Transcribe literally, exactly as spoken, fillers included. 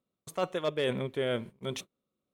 Nonostante, va bene, non ci